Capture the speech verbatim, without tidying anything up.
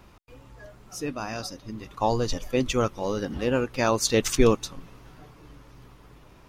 Ceballos attended college at Ventura College and later Cal State Fullerton.